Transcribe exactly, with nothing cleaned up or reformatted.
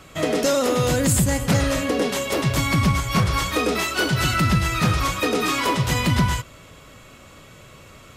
तोर सकल